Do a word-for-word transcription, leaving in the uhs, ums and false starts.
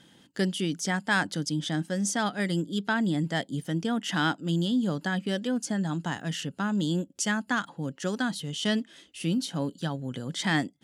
根据加大旧金山分校二零一八年的一份调查，每年有大约六千两百二十八名加大或州大学生寻求药物流产。